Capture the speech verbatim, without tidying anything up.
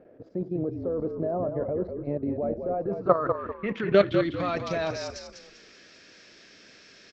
Syncing with ServiceNow. I'm your host, Andy Whiteside. This is our introductory podcast